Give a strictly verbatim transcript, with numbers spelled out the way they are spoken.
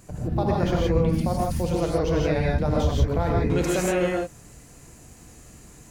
Upadek naszego rolnictwa tworzy zagrożenie dla naszego kraju. My chcemy